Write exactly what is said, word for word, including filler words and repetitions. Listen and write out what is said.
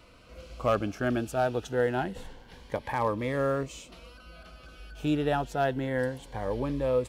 Carbon trim inside looks very nice. Got power mirrors, heated outside mirrors, power windows,